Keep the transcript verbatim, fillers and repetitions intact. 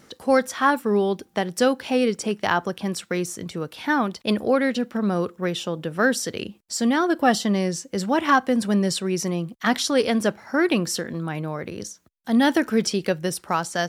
Courts have ruled that it's okay to take the applicant's race into account in order to promote racial diversity. So now the question is, is what happens when this reasoning actually ends up hurting certain minorities? Another critique of this process